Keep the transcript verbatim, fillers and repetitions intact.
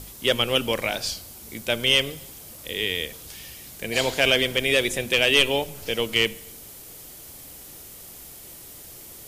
y a Manuel Borrás. Y también eh, tendríamos que dar la bienvenida a Vicente Gallego, pero que